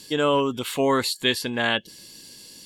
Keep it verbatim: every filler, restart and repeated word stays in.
you know, the Force, this and that.